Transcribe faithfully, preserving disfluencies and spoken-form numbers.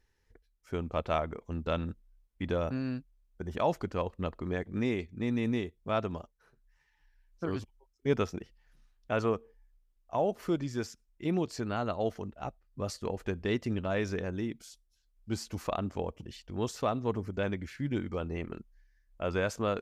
für ein paar Tage. Und dann wieder mhm. bin ich aufgetaucht und habe gemerkt, nee, nee, nee, nee, warte mal. So mhm. funktioniert das nicht. Also auch für dieses emotionale Auf und Ab, was du auf der Datingreise erlebst, bist du verantwortlich. Du musst Verantwortung für deine Gefühle übernehmen. Also erstmal